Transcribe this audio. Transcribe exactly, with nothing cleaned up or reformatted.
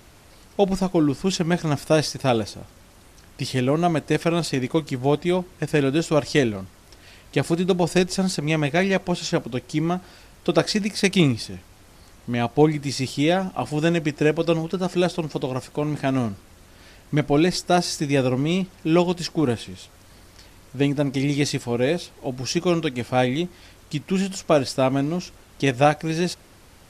όπου θα ακολουθούσε μέχρι να φτάσει στη θάλασσα. Τη χελώνα μετέφεραν σε ειδικό κυβότιο εθελοντές του Αρχέλων, και αφού την τοποθέτησαν σε μια μεγάλη απόσταση από το κύμα, το ταξίδι ξεκίνησε. Με απόλυτη ησυχία, αφού δεν επιτρέπονταν ούτε τα φλάς των φωτογραφικών μηχανών. Με πολλές στάσεις στη διαδρομή λόγω της κούρασης. Δεν ήταν και λίγες οι φορές όπου σήκωνε το κεφάλι, κοιτούσε τους παριστάμενους και δάκρυζε